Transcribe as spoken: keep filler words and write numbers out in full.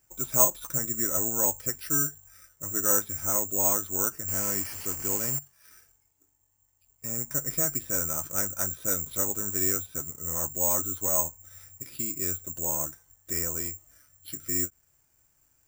this helps kind of give you an overall picture with regards to how blogs work and how you should start building. And it can't be said enough. I've, I've said in several different videos, said in our blogs as well, the key is to blog daily, shoot videos